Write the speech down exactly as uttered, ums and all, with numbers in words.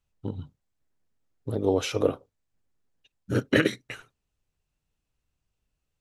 مم. جوه الشجرة.